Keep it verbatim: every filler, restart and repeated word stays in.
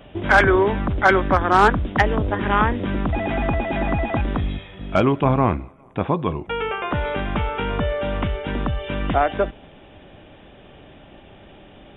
الو الو طهران. الو طهران. الو طهران، تفضلوا. أعتقد